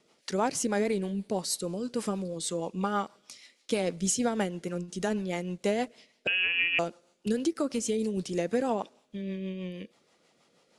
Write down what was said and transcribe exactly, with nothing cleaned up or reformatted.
trovarsi magari in un posto molto famoso, ma che visivamente non ti dà niente, eh, non dico che sia inutile, però mm,